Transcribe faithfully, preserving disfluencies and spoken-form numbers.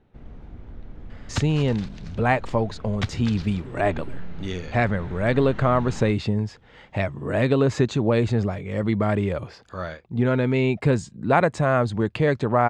seeing black folks on T V regular. Yeah. Having regular conversations, have regular situations like everybody else. Right. You know what I mean? Because a lot of times we're characterized